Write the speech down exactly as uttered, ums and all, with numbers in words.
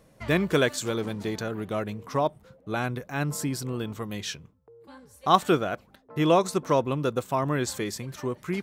then collects relevant data regarding crop, land, and seasonal information. After that, he logs the problem that the farmer is facing through a pre